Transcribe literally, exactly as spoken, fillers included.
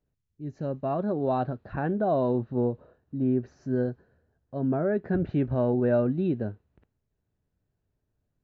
It's about what kind of lives American people will lead.